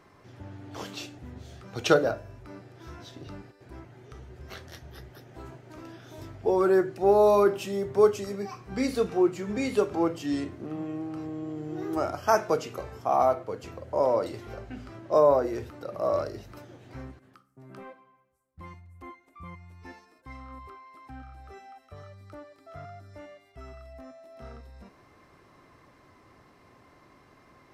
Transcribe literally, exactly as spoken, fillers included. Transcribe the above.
Pode, pode olhar. Pobre Pochi, Pochi, biso Pochi, un biso Pochi. Mm, hack Pochico, hack Pochico. Ahí está, ahí está, ahí está.